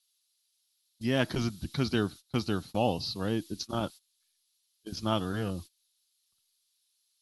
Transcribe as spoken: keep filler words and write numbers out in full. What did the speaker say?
Yeah, because because they're because they're false, right? It's not it's not real.